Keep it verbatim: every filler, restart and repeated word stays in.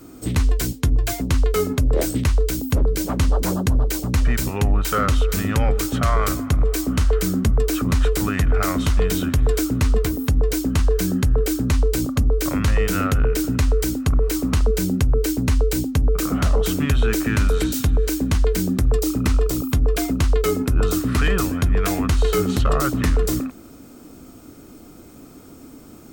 People always ask me all the time to explain house music. I mean, uh, house music is is a feeling, you know, it's inside you.